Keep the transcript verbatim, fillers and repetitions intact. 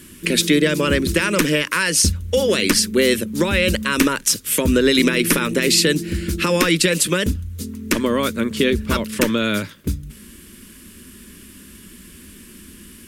Studio. My name is Dan. I'm here as always with Ryan and Matt from the Lily May Foundation. How are you, gentlemen? I'm all right, thank you. Apart from uh,